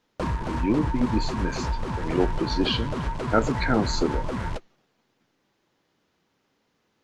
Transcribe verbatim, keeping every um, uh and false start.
You will be dismissed from your position as a councillor.